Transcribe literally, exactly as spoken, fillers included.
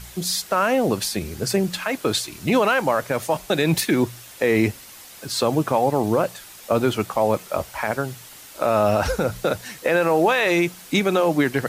style of scene, the same type of scene. You and I, Mark, have fallen into a, some would call it a rut. Others would call it a pattern. Uh, and in a way, even though we're different